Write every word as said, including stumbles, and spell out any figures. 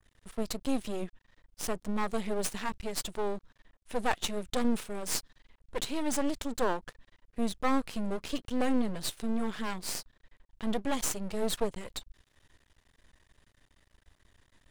have we to give you?" said the mother, who was the happiest of all, "for that you have done for us. But here is a little dog, whose barking will keep loneliness from your house, and a blessing goes with it."